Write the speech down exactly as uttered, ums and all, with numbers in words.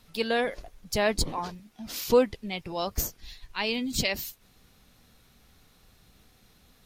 Regular judge on Food Network's Iron Chef.